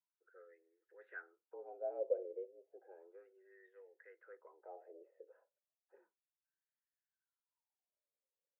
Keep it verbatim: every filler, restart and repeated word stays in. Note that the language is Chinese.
可以，我想不同账号管理的意思，可能就意思是说我可以推广告的意思吧。